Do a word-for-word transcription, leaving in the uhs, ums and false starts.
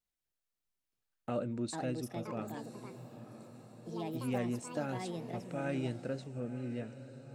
Ah, en busca de su papá. Y ahí está su papá y entra su familia.